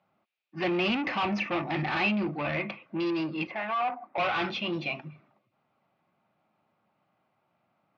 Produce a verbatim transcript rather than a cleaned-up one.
The name comes from an Ainu word meaning eternal or unchanging.